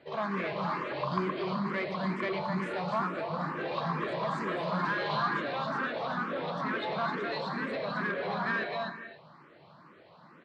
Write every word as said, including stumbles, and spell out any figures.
Кроме проекта великолепных собак. Спасибо. Очень важный язык, который помогает